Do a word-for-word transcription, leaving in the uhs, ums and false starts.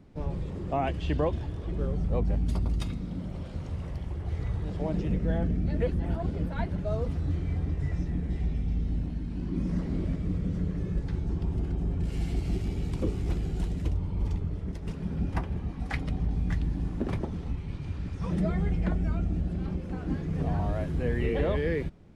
Well, all right, she broke? She broke. Okay. Just want you to grab. And we broke inside the boat. Oh, you already got it on. All right, there you go. Hey.